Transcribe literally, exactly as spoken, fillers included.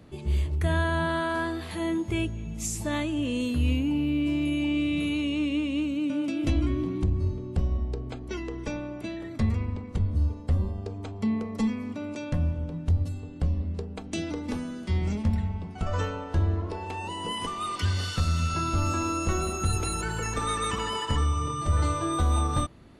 家鄉的細雨，